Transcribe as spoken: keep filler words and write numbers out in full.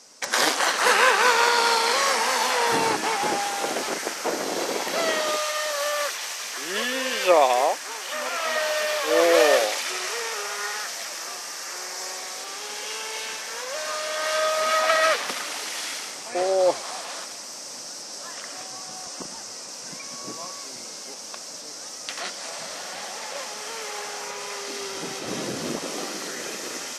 いいじゃん。おお。おお。